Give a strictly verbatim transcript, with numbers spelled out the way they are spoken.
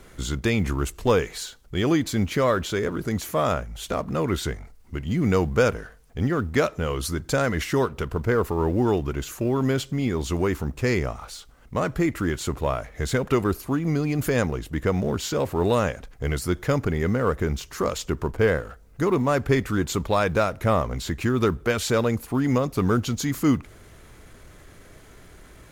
is a dangerous place. The elites in charge say everything's fine, stop noticing. But you know better. And your gut knows that time is short to prepare for a world that is four missed meals away from chaos. My Patriot Supply has helped over three million families become more self-reliant and is the company Americans trust to prepare. Go to my patriot supply dot com and secure their best-selling three-month emergency food.